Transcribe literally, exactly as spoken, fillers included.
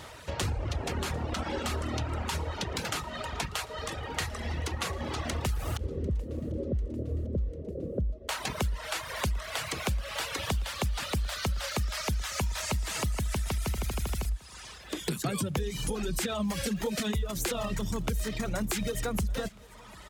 Alter Big Bullets, ja, macht den Bunker hier auf Star. Doch hab ich kein einziges ganzes Bett.